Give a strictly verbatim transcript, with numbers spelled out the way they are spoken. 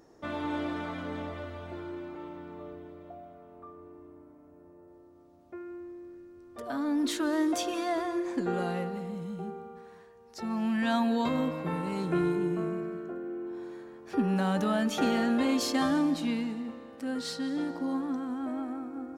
当春天来临，总让我回忆那段甜美相聚的时光。